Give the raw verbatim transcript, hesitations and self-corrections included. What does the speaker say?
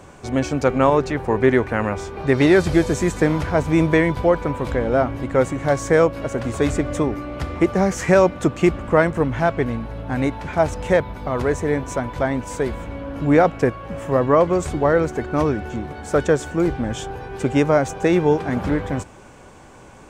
Mention technology for video cameras. The video security system has been very important for Kerala because it has helped as a decisive tool. It has helped to keep crime from happening, and it has kept our residents and clients safe. We opted for a robust wireless technology such as Fluid Mesh to give a stable and clear transmission.